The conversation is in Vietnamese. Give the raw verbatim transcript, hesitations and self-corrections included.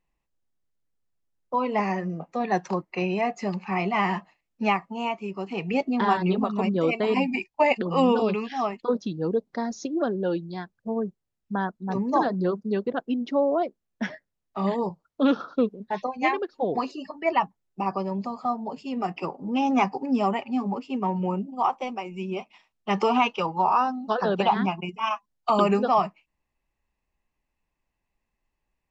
Tôi là tôi là thuộc cái, a, trường phái là nhạc nghe thì có thể biết nhưng mà À, nếu nhưng mà mà không nói nhớ tên hay tên. bị quên. Đúng Ừ, rồi, đúng rồi. tôi chỉ nhớ được ca sĩ và lời nhạc thôi. Mà mà Đúng tức rồi. là nhớ nhớ cái đoạn intro ấy. Ồ. Ừ, Và tôi nghe nhá, nó mới khổ. mỗi khi không biết là bà có giống tôi không, mỗi khi mà, kiểu, nghe nhạc cũng nhiều đấy, nhưng mà mỗi khi mà muốn gõ tên bài gì ấy, là tôi hay, kiểu, gõ Ngõ hẳn lời cái bài đoạn hát. nhạc đấy ra. Ờ, Đúng đúng rồi. rồi.